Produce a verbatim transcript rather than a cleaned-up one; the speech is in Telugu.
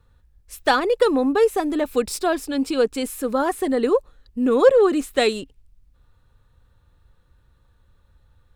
స్థానిక ముంబై సందుల ఫుడ్ స్టాల్ల్స్ నుంచి వచ్చే సువాసనలు నోరు ఊరిస్తాయి.